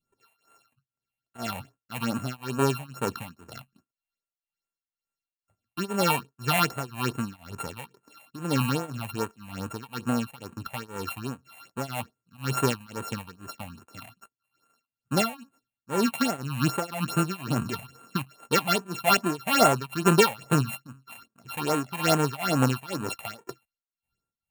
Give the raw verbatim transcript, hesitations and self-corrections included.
Uh, I don't have algorithms, so I can't do that. Even though Zach has working knowledge of it, even though Nolan has working knowledge of it, like Nolan said, I can tell those you. Well, unless you have medicine of it, you're saying you can't. No, no, you can. You saw it on T V and do it. It might be sloppy as hell, but you can do it. So yeah, you put it on his arm when his leg was cut.